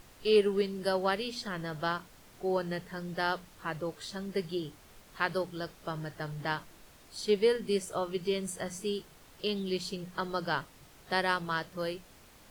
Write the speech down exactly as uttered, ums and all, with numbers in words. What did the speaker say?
ꯑꯦꯔꯋꯤꯟꯒ ꯋꯥꯔꯤ ꯁꯥꯅꯕ ꯀꯣꯟꯅꯊꯪꯗ ꯐꯥꯗꯣꯛꯁꯪꯗꯒꯤ ꯊꯥꯗꯣꯛꯂꯛꯄ ꯃꯇꯝꯗ ꯁꯤꯚꯤꯜ ꯗꯤꯁꯑꯣꯕꯤꯗꯤꯌꯦꯟꯁ ꯑꯁꯤ ꯏꯪ ꯂꯤꯁꯤꯡ ꯑꯃꯒ ꯇꯔꯥꯃꯥꯊꯣꯢ